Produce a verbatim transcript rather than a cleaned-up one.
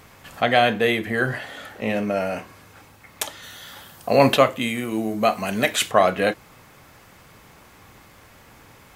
Hi guys, Dave here, and uh, I want to talk to you about my next project.